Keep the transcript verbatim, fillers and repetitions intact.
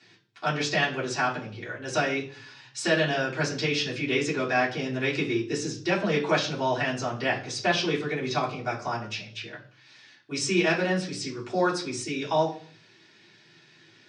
understand what is happening here. And as I said in a presentation a few days ago back in Reykjavik, this is definitely a question of all hands on deck, especially if we're going to be talking about climate change here. We see evidence, we see reports, we see all